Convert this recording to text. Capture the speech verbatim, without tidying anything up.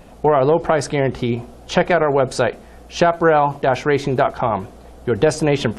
or our low price guarantee, check out our website, chaparral dash racing dot com, your destination